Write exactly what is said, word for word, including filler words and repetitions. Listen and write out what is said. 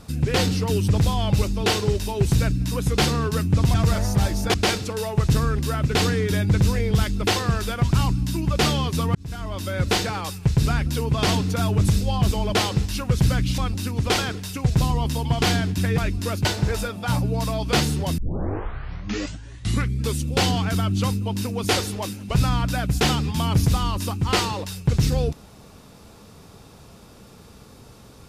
The intro's the bomb with a little ghost that twists and turn, rip the rest. I said enter or return, grab the grade and the green like the fern. Then I'm out through the doors of a caravan scout. Back to the hotel with squaws all about. Should respect fun to the men. To borrow for my man K. Like Crest. Is it that one or this one? Prick the squaw and I jump up to assist one. But nah, that's not my style, so I'll control.